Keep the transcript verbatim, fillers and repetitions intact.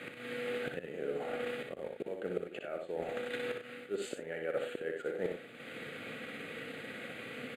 Anywho, oh, welcome to the castle. This thing I gotta fix, I think.